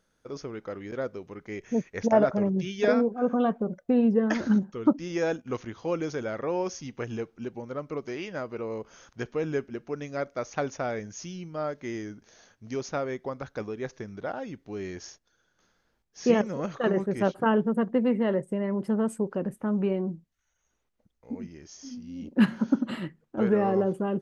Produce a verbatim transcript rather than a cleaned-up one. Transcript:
sobre carbohidrato, porque está Claro, la con el tortilla, frijol, con la tortilla. tortilla, los frijoles, el arroz y pues le, le pondrán proteína, pero después le, le ponen harta salsa encima, que Dios sabe cuántas calorías tendrá y pues Y sí, ¿no? Es azúcares, como que, esas salsas artificiales tienen muchos azúcares también. oye, sí, O sea, pero la salsa